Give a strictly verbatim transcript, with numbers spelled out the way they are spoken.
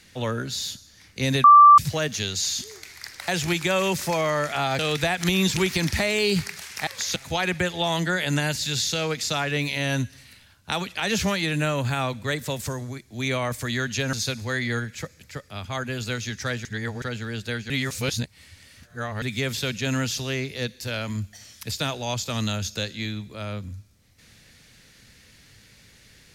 in pledges as we go for, uh, so that means we can pay quite a bit longer, and that's just so exciting. And I, w- I just want you to know how grateful for we, we are for your generous. I said, where your tr- tr- uh, heart is, there's your treasure. Your treasure is, there's your, your foot. Your heart to give so generously. It um, it's not lost on us that you. Um,